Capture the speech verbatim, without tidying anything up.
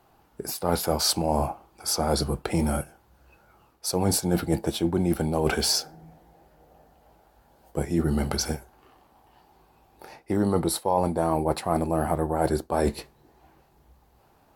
It starts out small, the size of a peanut, so insignificant that you wouldn't even notice. But he remembers it. He remembers falling down while trying to learn how to ride his bike.